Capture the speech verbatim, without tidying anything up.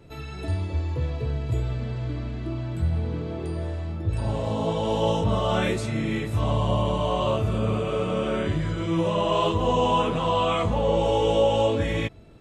Almighty Father, you alone are holy.